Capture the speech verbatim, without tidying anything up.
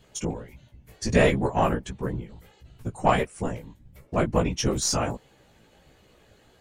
story. Today we're honored to bring you The Quiet Flame, Why Bunny Chose Silence.